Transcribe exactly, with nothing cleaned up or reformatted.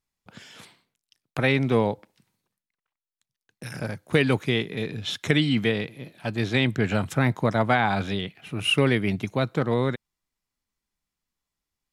prendo eh, quello che eh, scrive ad esempio Gianfranco Ravasi sul Sole ventiquattro Ore,